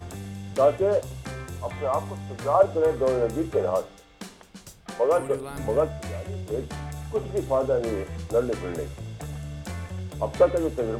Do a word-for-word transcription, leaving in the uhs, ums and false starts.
ताकि अपने आप को तैयार करें दौर नबी के राह से। मगर मगर तैयारी से कुछ भी फायदा नहीं है लड़ने फिरने। अब तक का जो तजुर्बा